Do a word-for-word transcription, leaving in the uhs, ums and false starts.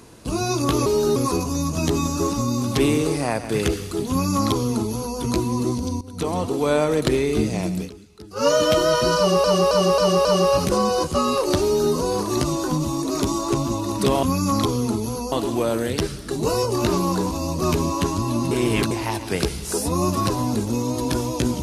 Be happy. Don't worry, be happy. Don't, don't worry. Be happy.